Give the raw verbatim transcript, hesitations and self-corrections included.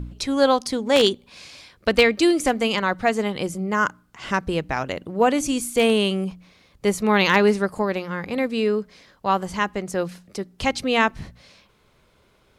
too little, too late, but they're doing something and our president is not happy about it. What is he saying this morning? I was recording our interview while this happened, so f- to catch me up,